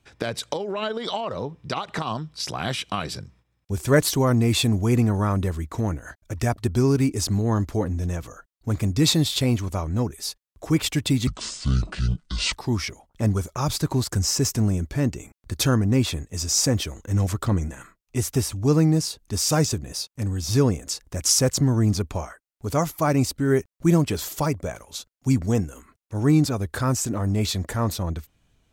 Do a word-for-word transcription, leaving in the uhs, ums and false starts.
That's O'Reilly Auto dot com slash Eisen. With threats to our nation waiting around every corner, adaptability is more important than ever. When conditions change without notice, quick strategic thinking is crucial. And with obstacles consistently impending, determination is essential in overcoming them. It's this willingness, decisiveness, and resilience that sets Marines apart. With our fighting spirit, we don't just fight battles, we win them. Marines are the constant our nation counts on to